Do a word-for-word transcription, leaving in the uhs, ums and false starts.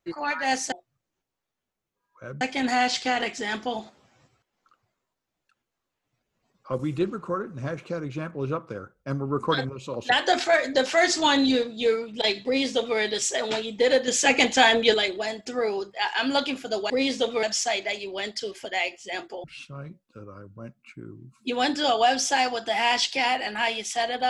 record that second hashcat example? Uh, we did record it, and the hashcat example is up there, and we're recording uh, this also. Not the first. The first one you you like breezed over it, and when you did it the second time, you like went through. I'm looking for the breezed over website that you went to for that example. Site that I went to. You went to a website with the hashcat and how you set it up.